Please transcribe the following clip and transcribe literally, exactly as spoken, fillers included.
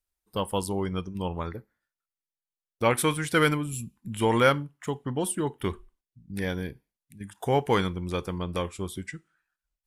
daha fazla oynadım normalde. Dark Souls üçte beni zorlayan çok bir boss yoktu. Yani co-op oynadım zaten ben Dark Souls üçü.